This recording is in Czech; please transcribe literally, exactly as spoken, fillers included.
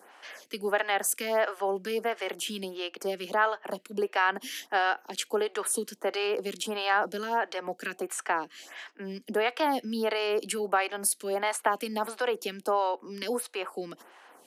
Ty guvernérské volby ve Virginii, kde vyhrál republikán, ačkoliv dosud tedy Virginia byla demokratická. Do jaké míry Joe Biden Spojené státy navzdory těmto neúspěchům